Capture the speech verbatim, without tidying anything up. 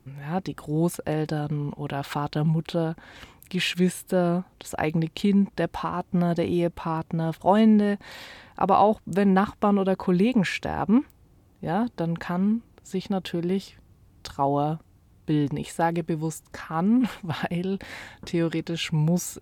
ja, die Großeltern oder Vater, Mutter, Geschwister, das eigene Kind, der Partner, der Ehepartner, Freunde. Aber auch wenn Nachbarn oder Kollegen sterben, ja, dann kann sich natürlich Trauer bilden. Ich sage bewusst kann, weil theoretisch muss